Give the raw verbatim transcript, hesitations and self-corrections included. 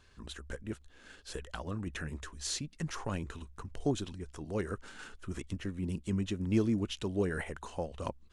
Mister Pedgift," said Allan, returning to his seat and trying to look composedly at the lawyer through the intervening image of Neelie which the lawyer had called up.